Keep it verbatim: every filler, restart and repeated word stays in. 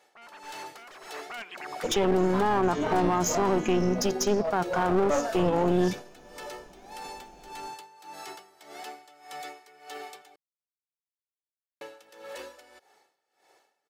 Actuellement, la convention recueillie dit-il par Carlos Peroni.